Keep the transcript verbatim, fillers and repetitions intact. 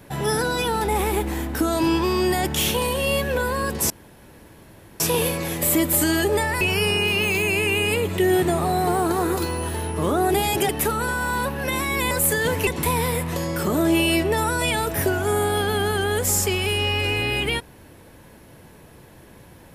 우연해 겁나気持ち切ないるのお願い止めすぎて恋の抑止